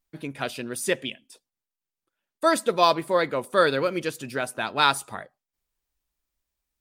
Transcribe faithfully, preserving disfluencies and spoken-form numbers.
concussion recipient. First of all, before I go further, let me just address that last part.